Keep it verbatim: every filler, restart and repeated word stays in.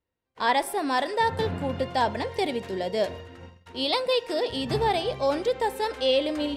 அரச மருந்தாக்கல் கூட்டுத்தாபனம் தெரிவித்துள்ளது. இலங்கைக்கு இதுவரை ஒன்று தசம் ஏழு மில்லியன்